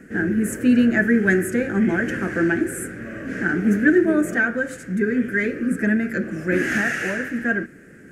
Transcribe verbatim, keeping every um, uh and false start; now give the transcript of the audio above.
Um, he's feeding every Wednesday on large hopper mice. Um, he's really well established, doing great. He's going to make a great pet, or if you've got a